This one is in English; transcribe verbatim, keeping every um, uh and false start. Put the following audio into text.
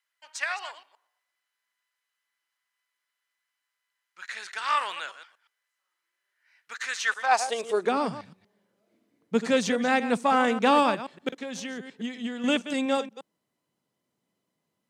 tell them. Because God will know. Because you're fasting for God. Because you're magnifying God. Because you're, you're lifting up